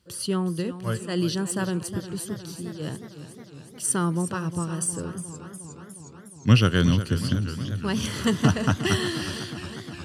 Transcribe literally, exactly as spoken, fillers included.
option de, puis ouais. ça, les gens savent un petit peu plus où qui, euh, qui s'en vont par rapport à ça. Moi, j'aurais une autre question. Oui.